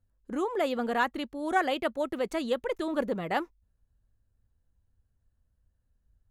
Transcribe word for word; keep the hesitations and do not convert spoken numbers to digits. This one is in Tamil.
ரூம்ல இவங்க ராத்திரி பூரா லைட்ட போட்டு வெச்சா எப்படி தூங்கறது மேடம்?